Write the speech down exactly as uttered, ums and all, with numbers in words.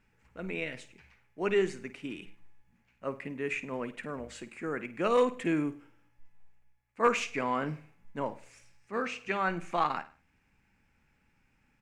Let me ask you, what is the key of conditional eternal security? Go to First John, no, First John five.